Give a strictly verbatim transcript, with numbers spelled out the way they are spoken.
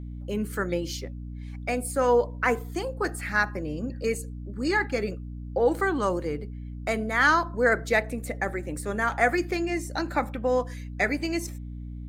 information. And so I think what's happening is we are getting overloaded, and now we're objecting to everything. So now everything is uncomfortable. Everything is